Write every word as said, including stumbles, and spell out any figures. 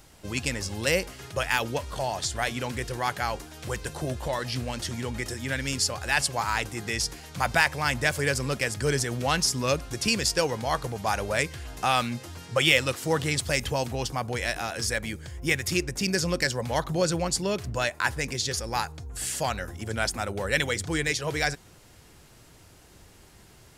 Weekend is lit, but at what cost, right? You don't get to rock out with the cool cards you want to. You don't get to, you know what I mean? So that's why I did this. My back line definitely doesn't look as good as it once looked. The team is still remarkable, by the way. Um, but yeah, look, four games played, twelve goals, my boy uh, Zebu. Yeah, the team, the team doesn't look as remarkable as it once looked, but I think it's just a lot funner, even though that's not a word. Anyways, Booyah Nation, hope you guys...